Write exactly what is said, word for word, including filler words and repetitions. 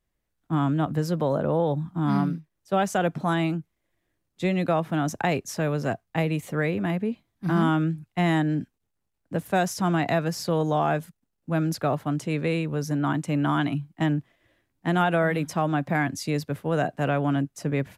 um, not visible at all. Um, mm. So I started playing junior golf when I was eight. So I was at eighty-three maybe. Mm-hmm. Um, and the first time I ever saw live women's golf on T V was in nineteen ninety. And and I'd already told my parents years before that that I wanted to be a